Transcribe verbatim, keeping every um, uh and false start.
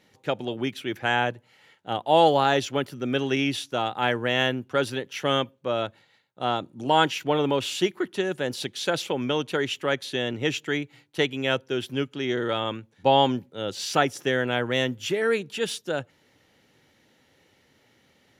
couple of weeks we've had. Uh, all eyes went to the Middle East, uh, Iran. President Trump uh, uh, launched one of the most secretive and successful military strikes in history, taking out those nuclear um, bomb uh, sites there in Iran. Jerry, just uh,